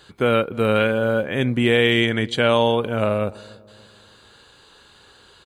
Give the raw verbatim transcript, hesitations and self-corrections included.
The the N B A, N H L, uh,